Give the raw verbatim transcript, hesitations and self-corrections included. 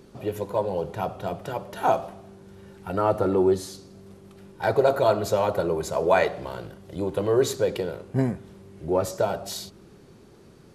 You for come out, tap, tap, tap, tap. And Arthur Lewis, I could have called Mister Arthur Lewis a white man. You to me respect, you know. Hmm. Go a starts.